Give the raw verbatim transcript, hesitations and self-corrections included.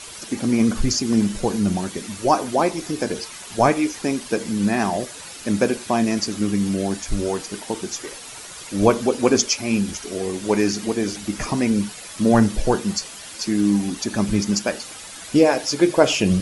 It's becoming increasingly important in the market. Why, why do you think that is? Why do you think that now embedded finance is moving more towards the corporate sphere? What, what, what has changed, or what is, what is becoming more important to, to companies in the space? Yeah, it's a good question.